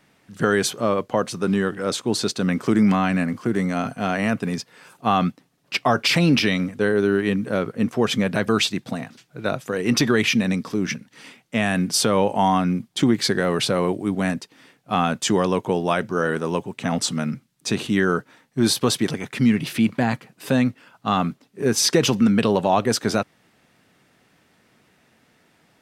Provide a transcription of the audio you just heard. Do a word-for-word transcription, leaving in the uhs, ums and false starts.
various uh, parts of the New York uh, school system, including mine and including uh, uh, Anthony's, um, are changing. They're they're in, uh, enforcing a diversity plan uh, for integration and inclusion. And so on two weeks ago or so, we went uh, to our local library, the local councilman, to hear. It was supposed to be like a community feedback thing. Um, it's scheduled in the middle of August because that.